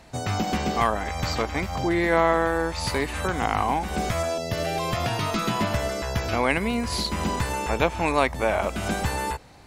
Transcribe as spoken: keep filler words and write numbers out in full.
Alright, so I think we are safe for now. No enemies? I definitely like that.